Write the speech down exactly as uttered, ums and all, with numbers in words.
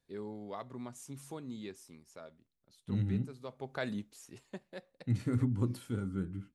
eu abro uma sinfonia, assim, sabe? As Uhum. trombetas do apocalipse. Eu boto fé, velho.